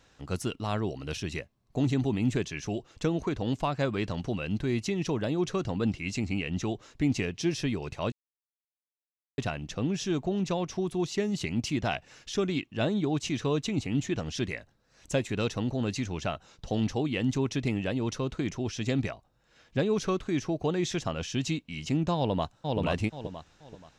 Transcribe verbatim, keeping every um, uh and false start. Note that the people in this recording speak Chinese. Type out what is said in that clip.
两个字拉入我们的视线。工信部明确指出，正会同发改委等部门对禁售燃油车等问题进行研究，并且支持有条件开展城市公交出租先行替代、设立燃油汽车进行区等试点，在取得成功的基础上，统筹研究制定燃油车退出时间表。燃油车退出国内市场的时机已经到了吗？到了吗？来听。到了吗？到了吗？